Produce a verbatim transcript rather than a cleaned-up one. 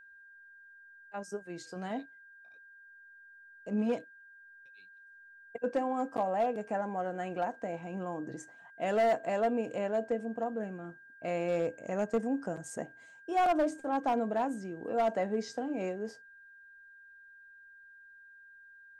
caso do visto, né? Minha, eu tenho uma colega que ela mora na Inglaterra, em Londres. Ela, ela, me, ela teve um problema. É, ela teve um câncer. E ela veio se tratar no Brasil. Eu até vi estranheiros.